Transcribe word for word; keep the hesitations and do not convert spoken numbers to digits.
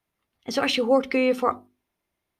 En zoals je hoort kun je voor